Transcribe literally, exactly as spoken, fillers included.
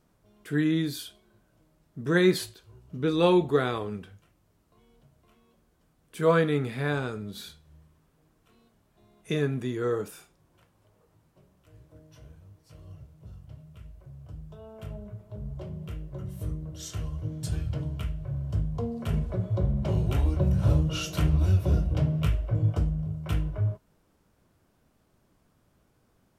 Trees braced below ground, joining hands in the earth.